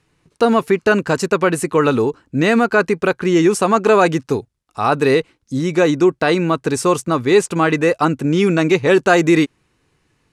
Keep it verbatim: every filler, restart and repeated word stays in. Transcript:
ಉತ್ತಮ ಫಿಟ್ ಅನ್ ಖಚಿತಪಡಿಸಿಕೊಳ್ಳಲು ನೇಮಕಾತಿ ಪ್ರಕ್ರಿಯೆಯು ಸಮಗ್ರವಾಗಿತ್ತು, ಆದ್ರೆ ಈಗ ಇದು ಟೈಮ್ ಮತ್ ರಿಸೋರ್ಸ್ನ ವೇಸ್ಟ್ ಮಾಡಿದೆ ಅಂತ್ ನೀವ್ ನಂಗೆ ಹೇಳ್ತಾ ಇದೀರಿ.